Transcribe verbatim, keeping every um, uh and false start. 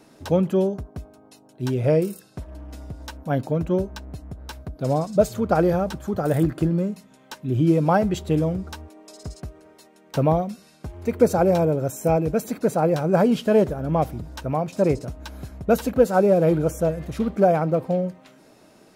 كونتو هي هي ماين كونتو. تمام. بس تفوت عليها بتفوت على هي الكلمة اللي هي ماين بشتيلونج. تمام. تكبس عليها للغسالة. بس تكبس عليها هلا هي اشتريتها انا ما في. تمام اشتريتها. بس تكبس عليها لهي الغسالة انت شو بتلاقي عندك هون؟